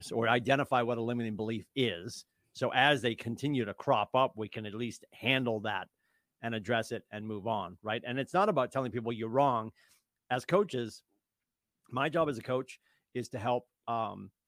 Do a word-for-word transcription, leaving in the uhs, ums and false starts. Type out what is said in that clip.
or identify what a limiting belief is. So as they continue to crop up, we can at least handle that and address it and move on, right? And it's not about telling people you're wrong. As coaches, my job as a coach is to help um,